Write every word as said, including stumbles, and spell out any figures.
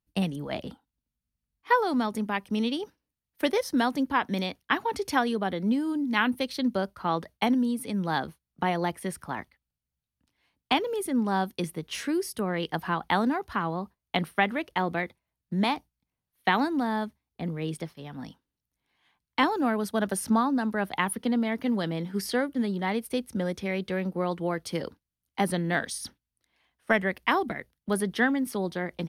anyway. Hello, Melting Pot community. For this Melting Pot Minute, I want to tell you about a new nonfiction book called Enemies in Love by Alexis Clark. Enemies in Love is the true story of how Eleanor Powell and Frederick Elbert met, fell in love, and raised a family. Eleanor was one of a small number of African-American women who served in the United States military during World War Two as a nurse. Frederick Elbert was a German soldier in